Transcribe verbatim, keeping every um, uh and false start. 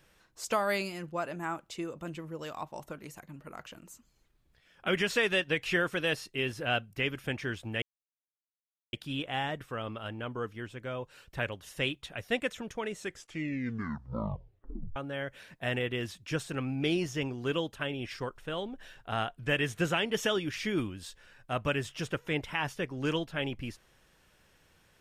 starring in what amount to a bunch of really awful thirty-second productions. I would just say that the cure for this is uh, David Fincher's Nike ad from a number of years ago titled Fate. I think it's from twenty sixteen on there, and it is just an amazing little tiny short film uh, that is designed to sell you shoes, uh, but is just a fantastic little tiny piece